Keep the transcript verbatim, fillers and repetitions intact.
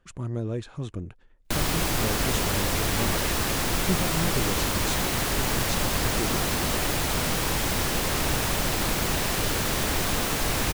was by my late husband, Captain Walter Marsh, who had another residence in Stockton.